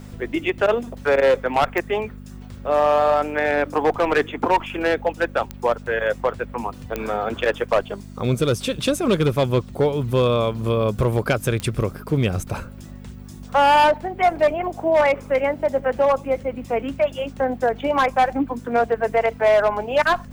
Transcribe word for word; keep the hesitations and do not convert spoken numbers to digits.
pe digital, pe, pe marketing, ne provocăm reciproc și ne completăm foarte, foarte frumos în, în ceea ce facem. Am înțeles. Ce, ce înseamnă că de fapt vă, vă, vă provocați reciproc? Cum e asta? Uh, suntem, venim cu experiențe de pe două piețe diferite. Ei sunt cei mai tari din punctul meu de vedere pe România.